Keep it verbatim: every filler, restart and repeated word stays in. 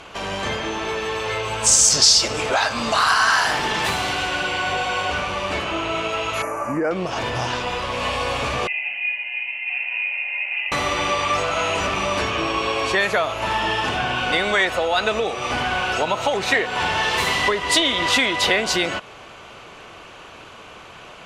此行圆满，圆满了。先生，您未走完的路，我们后世会继续前行。